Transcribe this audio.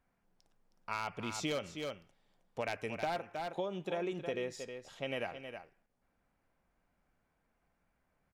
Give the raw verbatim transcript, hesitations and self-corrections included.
a prisión por atentar contra el interés general.